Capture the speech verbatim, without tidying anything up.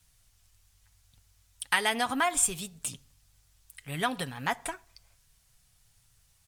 À la normale, c'est vite dit. Le lendemain matin,